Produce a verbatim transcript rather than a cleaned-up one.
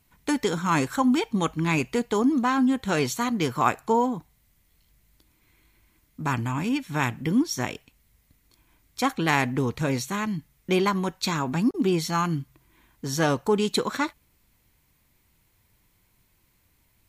Tôi tự hỏi không biết một ngày tôi tốn bao nhiêu thời gian để gọi cô. Bà nói và đứng dậy. Chắc là đủ thời gian để làm một chảo bánh mì giòn. Giờ cô đi chỗ khác.